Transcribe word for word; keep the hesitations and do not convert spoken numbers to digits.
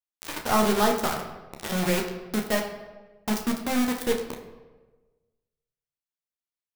All the lights on. And wait, he said, as he turned the switch.